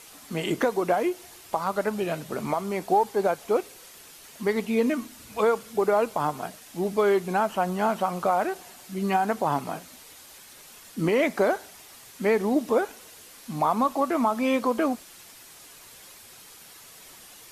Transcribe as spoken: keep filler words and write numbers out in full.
මේ එක ගොඩයි පහකට බෙදන්න පුළුවන්. මම මේ කෝප්පේ ගත්තොත් මේකේ තියෙන්නේ ඔය ගොඩවල් පහමයි. රූප වේදනා සංඥා සංකාර විඥාන පහමයි. මේක මේ රූප මම කොට මගේ කොට